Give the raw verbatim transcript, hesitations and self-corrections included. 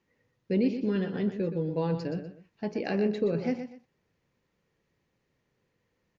Wenn ich meine Einführung warnte, hat die Agentur hef